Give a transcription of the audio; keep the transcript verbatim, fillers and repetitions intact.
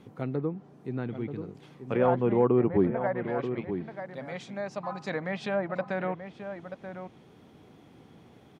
കണ്ടതും ഇന്ന് അനുഭവിക്കുന്നത്. അറിയാവുന്ന ഒരുപാട് പേര് പോയി. രമേശിനെ സംബന്ധിച്ച് രമേശ് ഇവിടുത്തെ ഒരു ഇവിടുത്തെ ഒരു